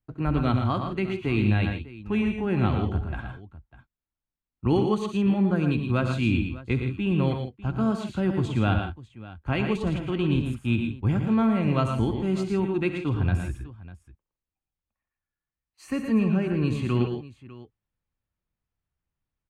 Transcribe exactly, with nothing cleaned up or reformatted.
などが把握できていないという声が多かった。老後資金問題に詳しい エフピー の高橋佳代子氏は、介護者ひとりにつきごひゃくまんえんは想定しておくべきと話す。施設に入るにしろ、